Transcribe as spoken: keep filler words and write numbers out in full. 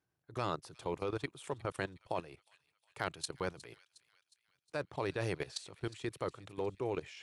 A glance had told her that it was from her friend Polly, Countess of Weatherby. That Polly Davis, of whom she had spoken to Lord Dawlish